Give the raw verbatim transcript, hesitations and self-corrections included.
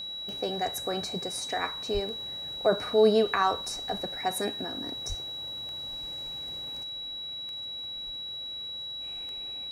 anything that's going to distract you or pull you out of the present moment.